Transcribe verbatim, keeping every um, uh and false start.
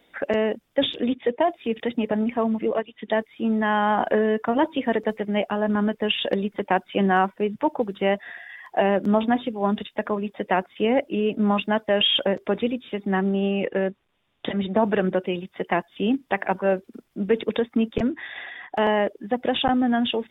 Też licytacje, wcześniej pan Michał mówił o licytacji na kolacji charytatywnej, ale mamy też licytację na Facebooku, gdzie można się włączyć w taką licytację i można też podzielić się z nami czymś dobrym do tej licytacji, tak aby być uczestnikiem. Zapraszamy na naszą